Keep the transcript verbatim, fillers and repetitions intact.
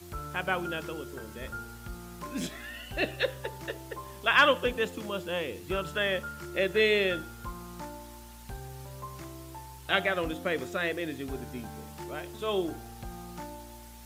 How about we not throw it to him, Dak? Like, I don't think that's too much to ask. You understand? And then I got on this paper, same energy with the defense, right? So